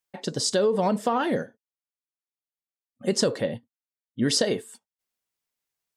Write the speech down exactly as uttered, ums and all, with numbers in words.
to the stove on fire. It's okay. You're safe.